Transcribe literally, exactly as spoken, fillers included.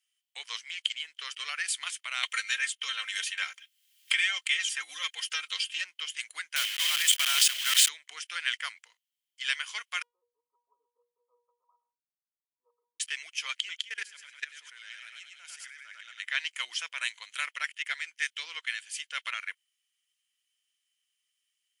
O dos mil quinientos dólares más para aprender esto en la universidad. Creo que es seguro apostar doscientos cincuenta dólares para asegurarse un puesto en el campo. Y la mejor parte... Este mucho aquí y quieres aprender sobre la herramienta secreta que la mecánica usa para encontrar prácticamente todo lo que necesita para...